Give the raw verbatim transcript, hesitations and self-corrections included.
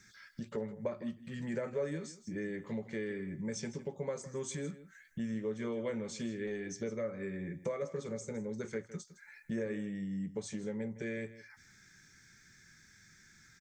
y, con, va- y, y mirando a Dios, eh, como que me siento un poco más lúcido y digo yo, bueno, sí, eh, es verdad, eh, todas las personas tenemos defectos y ahí posiblemente